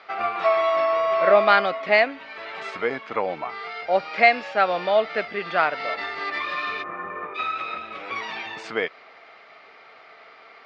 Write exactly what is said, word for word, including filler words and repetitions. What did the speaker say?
Romano tem? Svet Roma. O tem samo molte preĝardo. Svet.